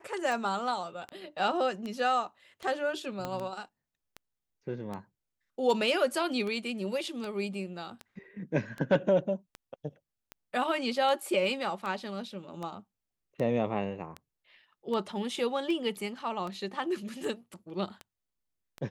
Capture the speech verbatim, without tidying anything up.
看起来蛮老的。然后你知道他说什么了嗯，吗？说什么？我没有教你 reading，你为什么 reading 呢？然后你知道前一秒发生了什么吗？前一秒发生啥？我同学问另一个监考老师，他能不能读了？